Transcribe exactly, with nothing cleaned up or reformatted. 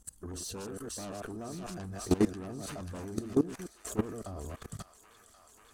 reserve parkland and playgrounds available for our